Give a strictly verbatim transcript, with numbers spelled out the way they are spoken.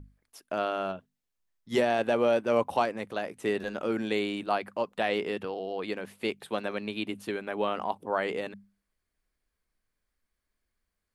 uh, yeah, they were they were quite neglected and only like updated or you know fixed when they were needed to, and they weren't operating.